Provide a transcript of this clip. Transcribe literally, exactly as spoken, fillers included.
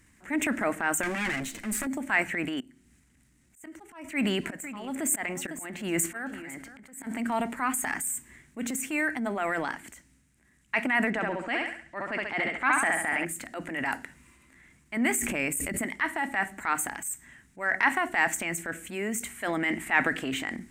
Printer profiles are managed in Simplify three D. Simplify three D puts all of the settings you're going to use for a print into something called a process, which is here in the lower left. I can either double-click or click Edit Process Settings to open it up. In this case, it's an F F F process, where F F F stands for Fused Filament Fabrication.